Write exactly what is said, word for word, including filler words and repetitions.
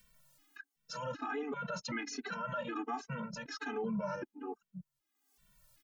Es wurde vereinbart, dass die Mexikaner ihre Waffen und sechs Kanonen behalten durften.